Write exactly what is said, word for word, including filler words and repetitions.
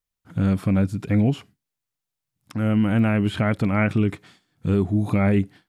uh, vanuit het Engels. Um, en hij beschrijft dan eigenlijk uh, hoe hij